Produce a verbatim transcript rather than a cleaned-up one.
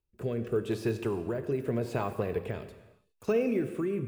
Coin purchases directly from a Southland account. Claim your free